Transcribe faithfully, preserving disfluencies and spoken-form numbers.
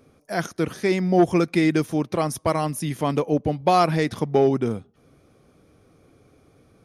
echter geen mogelijkheden voor transparantie van de openbaarheid geboden.